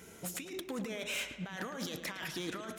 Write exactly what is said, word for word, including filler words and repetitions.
مفید بوده برای تغییرات